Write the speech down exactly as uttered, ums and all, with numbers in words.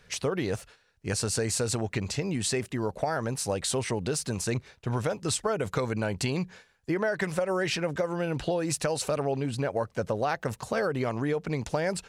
thirtieth. The S S A says it will continue safety requirements like social distancing to prevent the spread of COVID nineteen. The American Federation of Government Employees tells Federal News Network that the lack of clarity on reopening plans